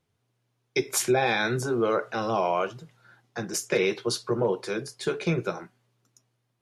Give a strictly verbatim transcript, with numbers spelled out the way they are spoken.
Its lands were enlarged and the state was promoted to a kingdom.